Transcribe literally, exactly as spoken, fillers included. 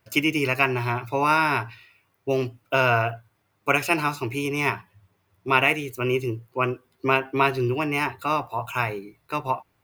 คิดดี ๆ แล้วกันนะครับ เพราะว่าวง เอ่อ โพรดักชันเฮาส์ของพี่เนี่ยมาได้ดี วันนี้ถึงวัน มา มาถึงทุกวันเนี้ย ก็เพราะใคร ก็เพราะ